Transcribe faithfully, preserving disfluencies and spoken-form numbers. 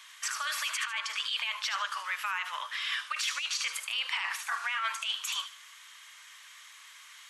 is closely tied to the evangelical revival, which reached its apex around eighteen